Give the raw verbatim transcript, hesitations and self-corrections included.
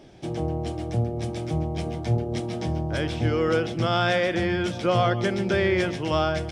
As sure as night is dark and day is light,